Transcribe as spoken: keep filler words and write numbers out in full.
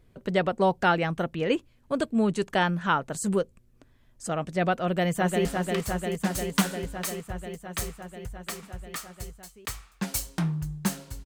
pejabat lokal yang terpilih untuk mewujudkan hal tersebut. Seorang pejabat organisasi organisasi